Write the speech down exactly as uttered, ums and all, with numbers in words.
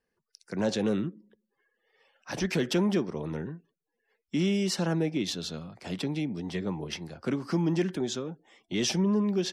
그러나 저는 아주 결정적으로 오늘 이 사람에게 있어서 결정적인 문제가 무엇인가, 그리고 그 문제를 통해서 예수 믿는 것에